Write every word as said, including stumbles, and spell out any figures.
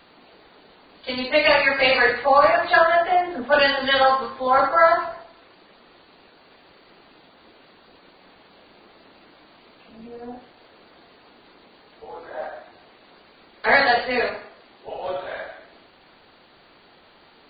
Can you pick out your favorite toy of Jonathan's and put it in the middle of the floor for us? Can you do that? What was that? I heard that too.